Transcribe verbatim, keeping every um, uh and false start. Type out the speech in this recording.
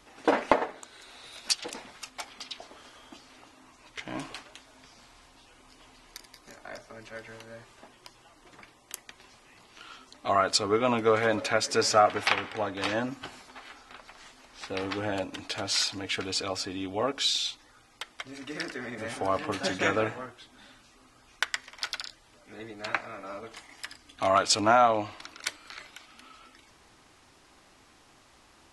Okay. Yeah, iPhone charger over there. Alright, so we're going to go ahead and test this out before we plug it in. So go ahead and test, make sure this L C D works. Just give it to me, man. Before I put it together. It works. Maybe not, I don't know. Alright, so now